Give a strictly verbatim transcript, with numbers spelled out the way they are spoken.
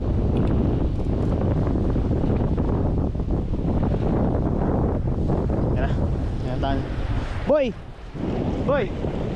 Yan na. Yan tayo. Boy! Boy!